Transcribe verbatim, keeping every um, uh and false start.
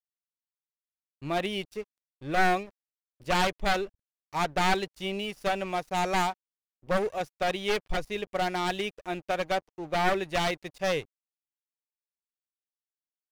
मरीच, लौङ्ग, जायफल आ दालचीनी सन मसाला बहुस्तरीय फसिल प्रणालीक अन्तर्गत उगाओल जाइत छै।